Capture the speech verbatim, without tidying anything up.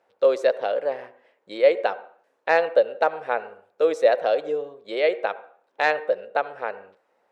tôi sẽ thở ra, vị ấy tập. An tịnh tâm hành, tôi sẽ thở vô, vị ấy tập. An tịnh tâm hành.